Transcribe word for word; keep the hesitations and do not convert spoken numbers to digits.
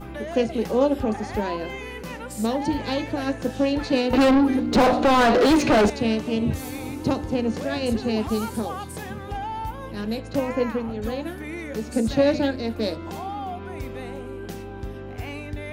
successfully all across Australia. Multi-A-Class Supreme Champion, Top five East Coast Champion, Top ten Australian Champion Colt. Our next horse entering the arena is Concerto F F.